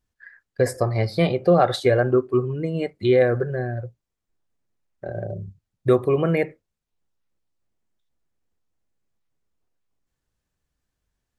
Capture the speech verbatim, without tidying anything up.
Ke Stonehenge-nya itu harus jalan dua puluh menit. Iya, benar. Eh, dua puluh menit.